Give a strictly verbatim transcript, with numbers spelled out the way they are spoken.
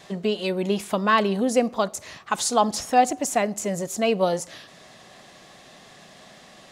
would be a relief for Mali, whose imports have slumped thirty percent since its neighbors